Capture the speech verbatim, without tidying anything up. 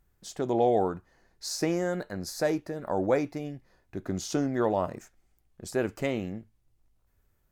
to the Lord, sin and Satan are waiting to consume your life. Instead of Cain,